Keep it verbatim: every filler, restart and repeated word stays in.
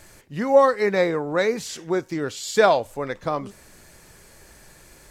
You are in a race with yourself when it comes